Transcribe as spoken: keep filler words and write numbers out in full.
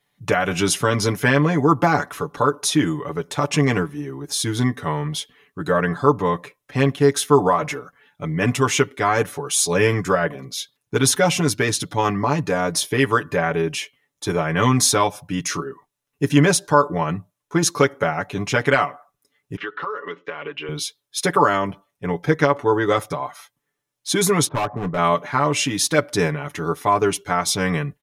Dadage's friends and family, we're back for part two of a touching interview with Susan Combs regarding her book, Pancakes for Roger, a mentorship guide for slaying dragons. The discussion is based upon my dad's favorite dadage, to thine own self be true. If you missed part one, please click back and check it out. If you're current with dadages, stick around and we'll pick up where we left off. Susan was talking about how she stepped in after her father's passing and